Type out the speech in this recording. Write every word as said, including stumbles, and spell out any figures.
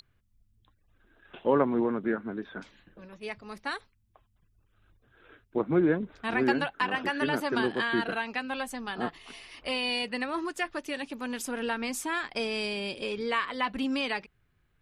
Hola, muy buenos días, Melissa. Buenos días, ¿cómo está? Pues muy bien. Arrancando, muy bien. arrancando, la, semana, arrancando la semana. Ah. Eh, tenemos muchas cuestiones que poner sobre la mesa. Eh, eh, la, la primera...